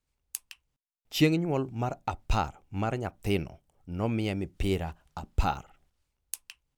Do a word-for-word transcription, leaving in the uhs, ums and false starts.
Chieng' nyuol mar apar mar nyathino nomiye mipira apar.